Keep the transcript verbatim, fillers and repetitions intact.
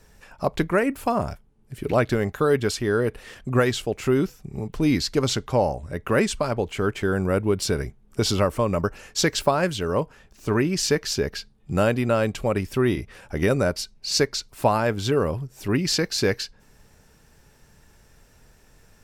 up to grade five. If you'd like to encourage us here at Graceful Truth, well, please give us a call at Grace Bible Church here in Redwood City. This is our phone number, six five zero, three six six, nine nine two three. Again, that's six five zero, three six six,